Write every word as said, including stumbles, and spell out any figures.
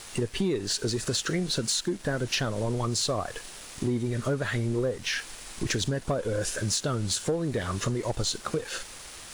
It appears as if the streams had scooped out a channel on one side, leaving an overhanging ledge, which was met by earth and stones falling down from the opposite cliff.